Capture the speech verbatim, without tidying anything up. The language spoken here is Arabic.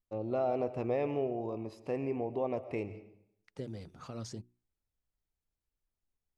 لا انا تمام ومستني موضوعنا التاني. تمام خلاص.